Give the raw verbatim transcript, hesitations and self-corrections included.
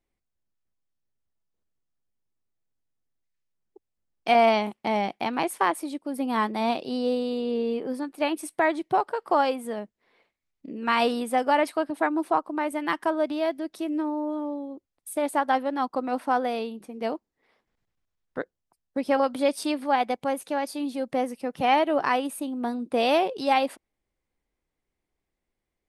É, é, é mais fácil de cozinhar, né? E os nutrientes perdem pouca coisa. Mas agora, de qualquer forma, o foco mais é na caloria do que no ser saudável, não, como eu falei, entendeu? Por- Porque o objetivo é, depois que eu atingir o peso que eu quero, aí sim manter e aí